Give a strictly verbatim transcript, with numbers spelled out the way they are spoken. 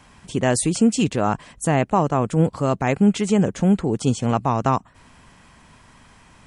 体的随行记者在报道中和白宫之间的冲突进行了报道。